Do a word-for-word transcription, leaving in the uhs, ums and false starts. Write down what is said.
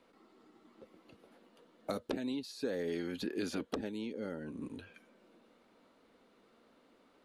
A penny saved is a penny earned.